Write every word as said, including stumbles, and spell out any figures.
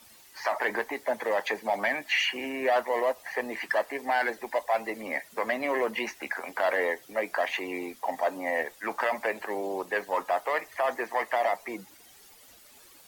s-a pregătit pentru acest moment și a evoluat semnificativ, mai ales după pandemie. Domeniul logistic în care noi ca și companie lucrăm pentru dezvoltatori s-a dezvoltat rapid